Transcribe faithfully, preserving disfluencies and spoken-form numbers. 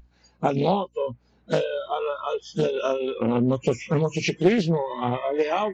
al nuoto, eh, al, al, al, al, moto, al motociclismo, alle auto.